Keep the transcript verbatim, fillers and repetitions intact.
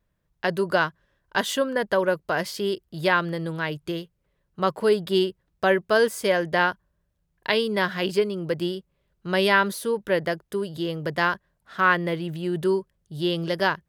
ꯑꯗꯨꯒ ꯑꯁꯨꯝꯅ ꯇꯧꯔꯛꯄ ꯑꯁꯤ ꯌꯥꯝꯅ ꯅꯨꯡꯉꯥꯏꯇꯦ, ꯃꯈꯣꯏꯒꯤ ꯄꯔꯄꯜ ꯁꯦꯜꯗ ꯑꯩꯅ ꯍꯥꯏꯖꯅꯤꯡꯕꯗꯤ ꯃꯌꯥꯝꯁꯨ ꯄ꯭ꯔꯗꯛꯇꯨ ꯌꯦꯡꯕꯗ ꯍꯥꯟꯅ ꯔꯤꯚ꯭ꯌꯨꯗꯨ ꯌꯦꯡꯂꯒ